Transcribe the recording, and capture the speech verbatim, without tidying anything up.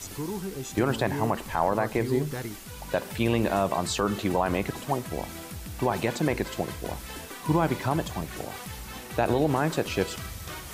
Do you understand how much power that gives you? That feeling of uncertainty, will I make it to twenty-four? Do I get to make it to twenty-four? Who do I become at twenty-four? That little mindset shifts